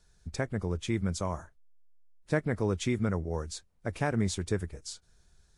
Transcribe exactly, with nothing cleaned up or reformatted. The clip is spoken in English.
Technical achievements are Technical Achievement Awards, Academy Certificates.